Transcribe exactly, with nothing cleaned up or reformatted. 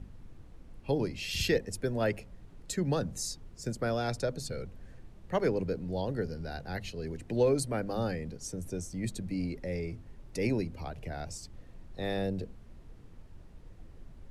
Holy shit, it's been like two months since my last episode. Probably a little bit longer than that, actually, which blows my mind since this used to be a daily podcast. And